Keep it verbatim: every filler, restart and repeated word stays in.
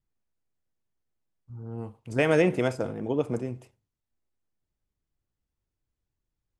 مم. زي مدينتي مثلا، يعني موجودة في مدينتي.